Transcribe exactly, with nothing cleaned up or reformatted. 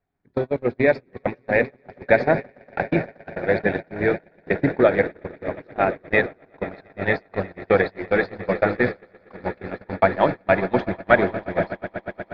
Todos los días te vamos a traer a tu casa, aquí, a través del estudio de Círculo Abierto, porque vamos a tener conversaciones con editores, editores importantes como quien nos acompaña hoy, Mario Mújica. Mario,